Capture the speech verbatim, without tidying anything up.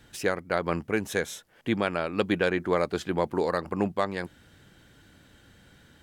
Siar Diamond Princess, di mana lebih dari dua ratus lima puluh orang penumpang yang